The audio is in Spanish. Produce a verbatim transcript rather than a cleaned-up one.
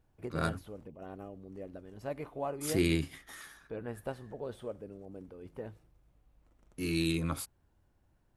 Hay que tener Claro. suerte para ganar un mundial también. O sea, hay que jugar bien, Sí. pero necesitas un poco de suerte en un momento, ¿viste? Y no sé.